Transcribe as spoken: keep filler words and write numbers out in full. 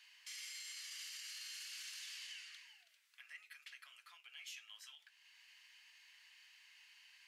And then you can click on the combination nozzle